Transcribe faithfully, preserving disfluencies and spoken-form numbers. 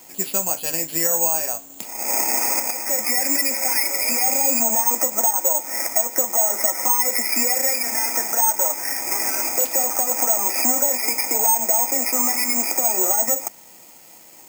Thank you so much. N eight zero Y up. Germany five, Sierra United Bravo. Echo Golf five, Sierra United Bravo. This is a special call from Sugar sixty-one Dolphin Submarine in Spain. Roger.